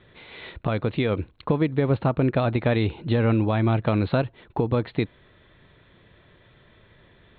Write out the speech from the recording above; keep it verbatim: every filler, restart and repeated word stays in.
भएको थियो। कोभिड व्यवस्थापनका अधिकारी जेरोन वाइमारका अनुसार कोभ्याक्स